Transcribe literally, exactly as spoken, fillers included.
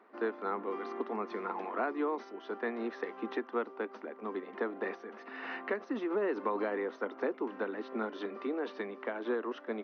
На Българското национално радио. Слушате ни всеки четвъртък след новините в десет. Как се живее с България в сърцето в далечна Аржентина, ще ни каже Рушка